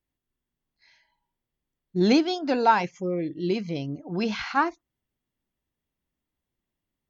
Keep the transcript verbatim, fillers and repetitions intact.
Living the life we're living, we have